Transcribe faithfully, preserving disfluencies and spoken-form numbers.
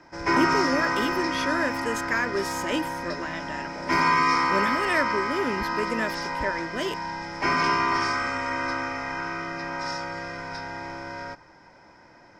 People weren't even sure if the sky was safe for land animals, when hot air balloons big enough to carry weight